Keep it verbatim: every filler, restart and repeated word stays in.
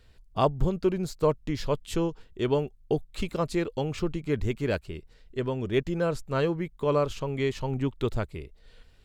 আভ্যন্তরীণ স্তরটি স্বচ্ছ এবং অক্ষিকাঁচের অংশটিকে ঢেকে রাখে এবং রেটিনার স্নায়বিক কলার সঙ্গে সংযুক্ত থাকে।